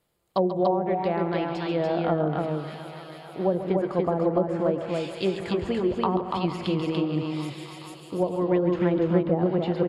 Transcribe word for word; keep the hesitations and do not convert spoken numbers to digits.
a watered down idea of what a physical body looks like is completely obfuscating what we're really trying to look at, which is a